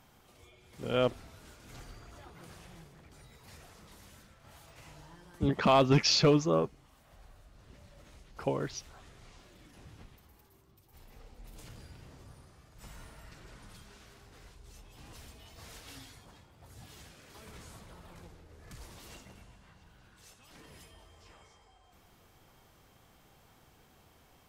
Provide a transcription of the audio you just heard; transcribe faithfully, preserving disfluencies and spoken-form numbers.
Yep. And Kha'Zix shows up. Of course.